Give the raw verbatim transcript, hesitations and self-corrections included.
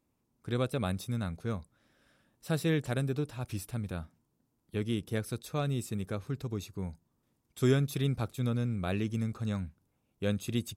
그래봤자 많지는 않고요. 사실 다른 데도 다 비슷합니다. 여기 계약서 초안이 있으니까 훑어보시고 조연출인 박준호는 말리기는커녕 연출이 직